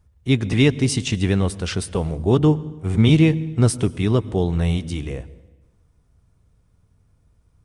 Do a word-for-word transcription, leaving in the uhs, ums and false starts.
И к две тысячи девяносто шестому году в мире наступила полная идиллия.